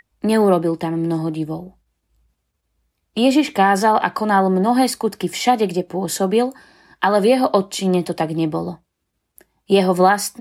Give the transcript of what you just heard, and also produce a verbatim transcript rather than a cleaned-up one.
Neurobil tam mnoho divov. Ježiš kázal a konal mnohé skutky všade, kde pôsobil, ale v jeho odčine to tak nebolo. Jeho vlast